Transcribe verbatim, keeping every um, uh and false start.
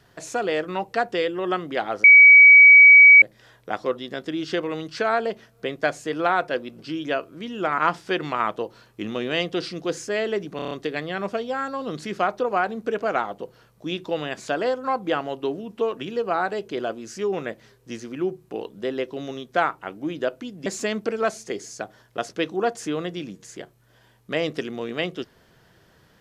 Salerno, Catello, Lambiase. La coordinatrice provinciale pentastellata Virgilia Villà ha affermato: il Movimento cinque Stelle di Pontecagnano Faiano non si fa trovare impreparato. Qui come a Salerno abbiamo dovuto rilevare che la visione di sviluppo delle comunità a guida P D è sempre la stessa, la speculazione edilizia. Mentre il Movimento